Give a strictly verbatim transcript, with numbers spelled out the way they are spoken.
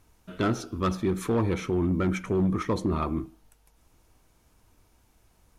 Das, was wir vorher schon beim Strom beschlossen haben.